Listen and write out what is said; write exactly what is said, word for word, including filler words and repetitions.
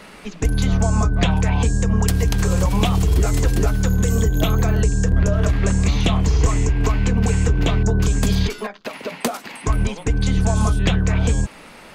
These bitches want my cock, I hit them with the good on my locked up, locked up in the dark, I lick the blood up like a shark. Rockin' with the rock, we'll get your shit knocked off the block. These bitches want my cock, I hit